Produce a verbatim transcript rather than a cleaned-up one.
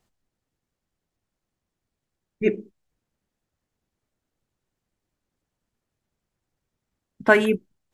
طيب